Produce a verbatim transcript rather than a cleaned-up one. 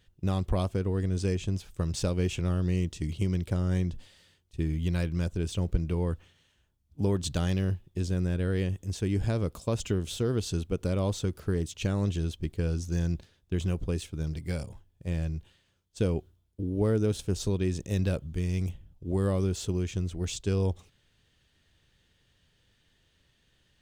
nonprofit organizations, from Salvation Army to Humankind to United Methodist Open Door. Lord's Diner is in that area. And so you have a cluster of services, but that also creates challenges because then there's no place for them to go. And so where those facilities end up being, where are those solutions? We're still